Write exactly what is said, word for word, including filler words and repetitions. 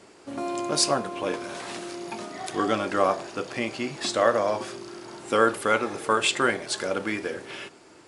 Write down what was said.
Let's learn to play that. We're going to drop the pinky, start off, third fret of the first string. It's got to be there.